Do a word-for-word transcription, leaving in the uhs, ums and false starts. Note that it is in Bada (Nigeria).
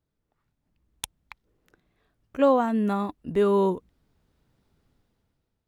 Klo wano beo